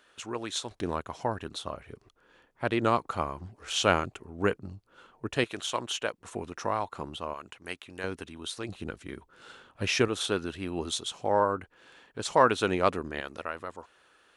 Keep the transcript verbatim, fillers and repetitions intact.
There's really something like a heart inside him. Had he not come, or sent, or written, or taken some step before the trial comes on to make you know that he was thinking of you, I should have said that he was as hard, as hard as any other man that I've ever